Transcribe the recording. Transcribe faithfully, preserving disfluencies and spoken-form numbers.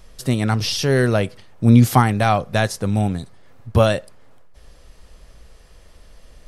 thing, and I'm sure like when you find out, that's the moment. But